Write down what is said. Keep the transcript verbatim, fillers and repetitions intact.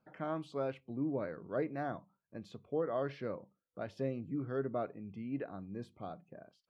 dot com slash Blue Wire right now and support our show by saying you heard about Indeed on this podcast.